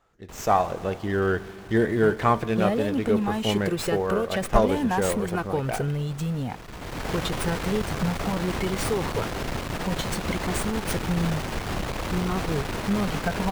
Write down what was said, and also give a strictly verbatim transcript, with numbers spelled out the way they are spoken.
It's solid. Like you're you're you're confident enough in it to go perform it for like a television show or something like that. Наедине. Хочется ответить, но в горле пересохло. Хочется прикоснуться к нему. Не могу. Ноги как